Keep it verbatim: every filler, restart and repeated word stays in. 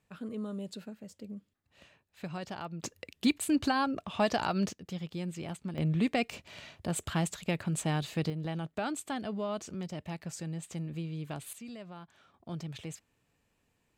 Sachen immer mehr zu verfestigen. Für heute Abend gibt's einen Plan. Heute Abend dirigieren Sie erstmal in Lübeck das Preisträgerkonzert für den Leonard Bernstein Award mit der Perkussionistin Vivi Vassileva und dem Schleswig